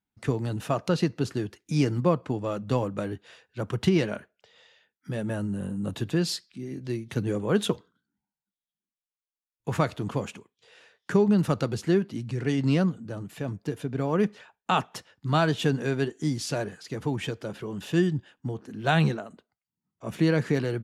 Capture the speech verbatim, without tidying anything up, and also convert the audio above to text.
kungen fattar sitt beslut enbart på vad Dahlberg rapporterar. Men, men naturligtvis det kan det ju ha varit så. Och faktum kvarstår. Kungen fattar beslut i gryningen den femte februari att marschen över Isar ska fortsätta från Fyn mot Langeland. Av flera skäl är det